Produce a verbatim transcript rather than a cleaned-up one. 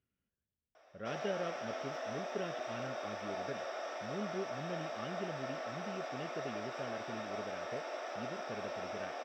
ராஜாராவ் மற்றும் முல்க்ராஜ் ஆனந்த் ஆகியோருடன் மூன்று முன்னணி ஆங்கில மொழி இந்திய புனைகதை எழுத்தாளர்களில் ஒருவராக இவர் கருதப்படுகிறார்.